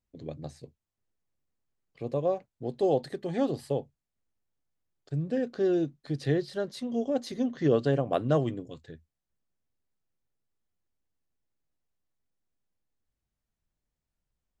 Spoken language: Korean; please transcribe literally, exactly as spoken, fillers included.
또 만났어. 그러다가 뭐 또 어떻게 또 헤어졌어. 근데 그 그 제일 친한 친구가 지금 그 여자애랑 만나고 있는 것 같아.